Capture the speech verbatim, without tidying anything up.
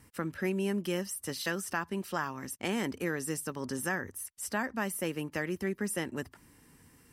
From premium gifts to show-stopping flowers and irresistible desserts, start by saving thirty-three percent with